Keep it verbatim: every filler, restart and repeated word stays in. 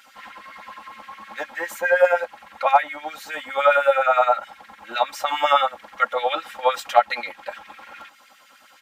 With this uh, car use your uh, lump sum uh, petrol for starting it.